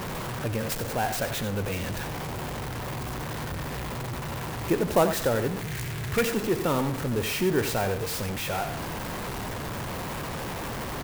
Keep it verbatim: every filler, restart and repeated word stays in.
against the flat section of the band. Get the plug started. Push with your thumb from the shooter side of the slingshot.